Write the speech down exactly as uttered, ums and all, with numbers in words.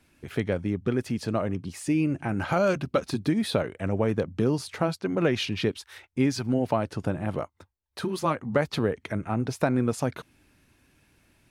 figure, the ability to not only be seen and heard, but to do so in a way that builds trust in relationships is more vital than ever. Tools like rhetoric and understanding the psychology